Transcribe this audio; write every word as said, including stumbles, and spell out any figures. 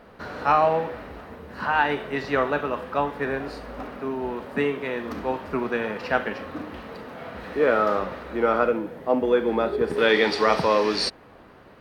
How high is your level of confidence to think and go through the championship? Yeah, uh, you know, I had an unbelievable match yesterday against Rafa. It was